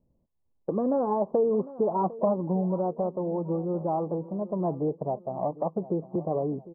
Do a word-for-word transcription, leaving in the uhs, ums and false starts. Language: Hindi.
तो मैं ना ऐसे ही उसके आसपास घूम रहा था, तो वो जो जो डाल रही थी ना, तो मैं देख रहा था और काफी टेस्टी था भाई।